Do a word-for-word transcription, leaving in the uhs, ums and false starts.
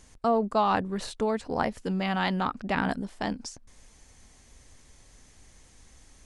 O God, restore to life the man I knocked down at the fence.